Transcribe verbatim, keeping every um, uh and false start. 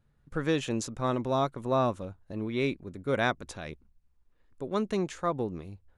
provisions upon a block of lava, and we ate with a good appetite. But one thing troubled me.